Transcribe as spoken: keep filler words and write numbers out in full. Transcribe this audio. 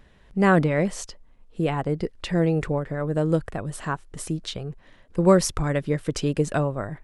"Now, dearest," he added, turning toward her with a look that was half beseeching, "the worst part of your fatigue is over.